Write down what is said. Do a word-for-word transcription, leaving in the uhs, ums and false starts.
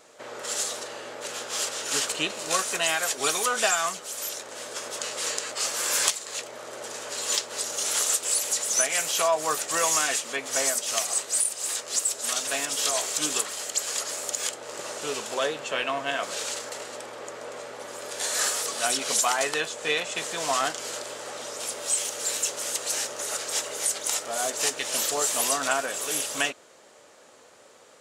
Just keep working at it, whittle her down. Bandsaw works real nice, big bandsaw. My bandsaw through the through the blade, so I don't have it. Now you can buy this fish if you want, but I think it's important to learn how to at least make